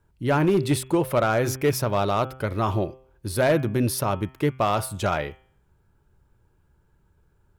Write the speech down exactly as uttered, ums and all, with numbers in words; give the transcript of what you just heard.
یعنی جس کو فرائض کے سوالات کرنا ہوں، زید بن ثابت کے پاس جائے۔